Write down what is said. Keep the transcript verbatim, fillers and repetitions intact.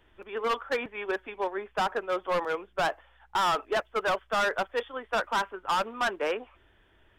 it'll be a little crazy with people restocking those dorm rooms. But, um, yep, so they'll start officially start classes on Monday.